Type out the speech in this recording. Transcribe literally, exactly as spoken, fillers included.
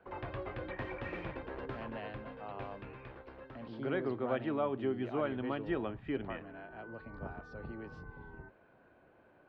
Грег руководил аудиовизуальным отделом в фирме.